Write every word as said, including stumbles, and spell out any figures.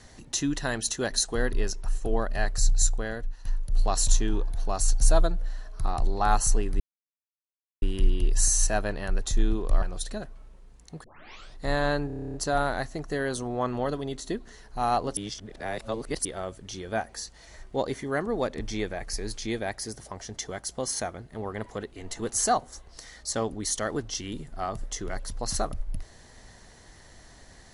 two times two x squared is four x squared plus two plus seven. Uh, lastly, the, the seven and the two are in those together. Okay. And uh, I think there is one more that we need to do. Uh, let's look at of g of x. Well, if you remember what g of x is, g of x is the function two x plus seven, and we're going to put it into itself. So we start with g of two x plus seven.